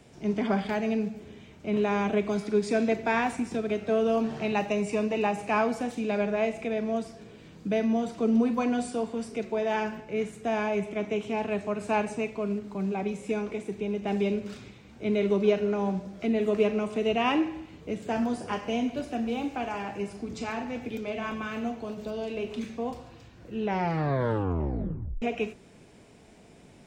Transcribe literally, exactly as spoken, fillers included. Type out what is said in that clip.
en trabajar en, en la reconstrucción de paz y sobre todo en la atención de las causas, y la verdad es que vemos, vemos con muy buenos ojos que pueda esta estrategia reforzarse con, con la visión que se tiene también en el gobierno, en el gobierno federal. Estamos atentos también para escuchar de primera mano con todo el equipo la que